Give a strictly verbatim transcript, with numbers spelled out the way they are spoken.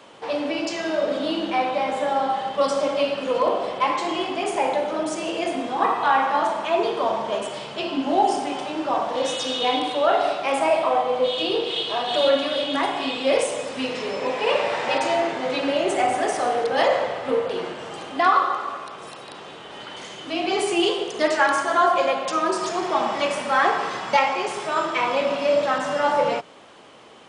in which uh, heme act as a prosthetic role. Actually, this cytochrome C is not part of any complex. It moves between complex three and four, as I already uh, told you in my previous video. Okay, it uh, remains as a soluble protein. Now, we will see the transfer of electrons through complex one, that is from N A D H transfer of electrons.